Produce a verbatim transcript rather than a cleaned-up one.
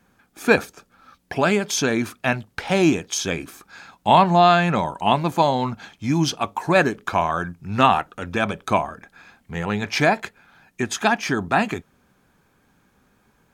Fifth, play it safe and pay it safe. Online or on the phone, use a credit card, not a debit card. Mailing a check? It's got your bank account.